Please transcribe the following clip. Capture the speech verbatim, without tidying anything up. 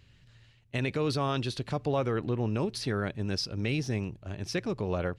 And it goes on, just a couple other little notes here in this amazing uh, encyclical letter.